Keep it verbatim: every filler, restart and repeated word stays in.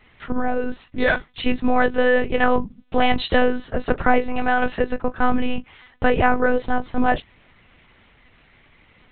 from Rose. Yeah. She's more the, you know, Blanche does a surprising amount of physical comedy, but yeah, Rose not so much.